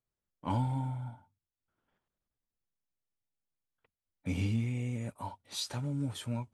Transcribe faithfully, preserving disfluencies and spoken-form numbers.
ああ。ええ、あ、下ももう小学